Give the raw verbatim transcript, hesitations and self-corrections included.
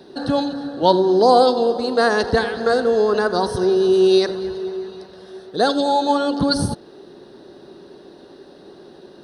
والله بما تعملون بصير. له ملك السماوات